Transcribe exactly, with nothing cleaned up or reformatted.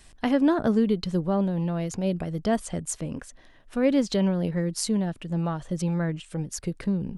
I have not alluded to the well-known noise made by the death's head sphinx, for it is generally heard soon after the moth has emerged from its cocoon.